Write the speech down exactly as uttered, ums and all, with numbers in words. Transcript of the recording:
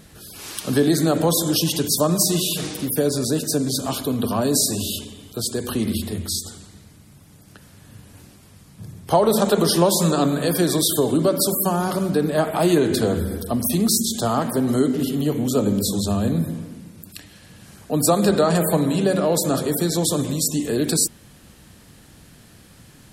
Und wir lesen in Apostelgeschichte zwanzig, die Verse sechzehn bis achtunddreißig, das ist der Predigtext. Paulus hatte beschlossen, an Ephesus vorüberzufahren, denn er eilte, am Pfingsttag, wenn möglich, in Jerusalem zu sein, und sandte daher von Milet aus nach Ephesus und ließ die Ältesten